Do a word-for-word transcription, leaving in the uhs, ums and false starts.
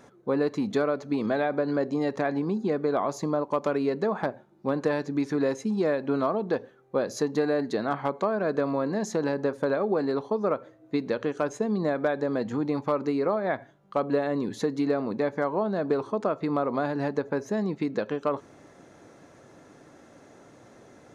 والتي جرت بملعب المدينة التعليمية بالعاصمة القطرية الدوحة، وانتهت بثلاثية دون رد. وسجل الجناح الطائر آدم وناس الهدف الأول للخضر في الدقيقة الثامنة بعد مجهود فردي رائع، قبل أن يسجل مدافع غانا بالخطأ في مرماه الهدف الثاني في الدقيقة